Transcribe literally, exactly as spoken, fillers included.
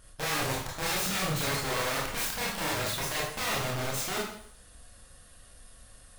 Rozwiążę z